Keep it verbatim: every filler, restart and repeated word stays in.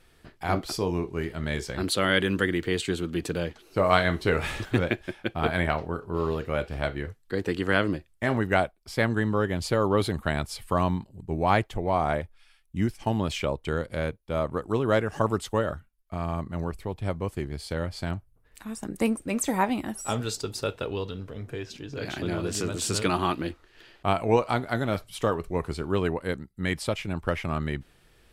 Absolutely amazing. I'm sorry I didn't bring any pastries with me today. So I am too. uh, anyhow, we're we're really glad to have you. Great. Thank you for having me. And we've got Sam Greenberg and Sarah Rosenkrantz from the Y to Y Youth Homeless Shelter at uh, really right at Harvard Square. Um, and we're thrilled to have both of you, Sarah, Sam. Awesome. Thanks Thanks for having us. I'm just upset that Will didn't bring pastries, actually. Yeah, I know. This is, this is going to haunt me. Uh, well, I'm, I'm going to start with Will because it really it made such an impression on me.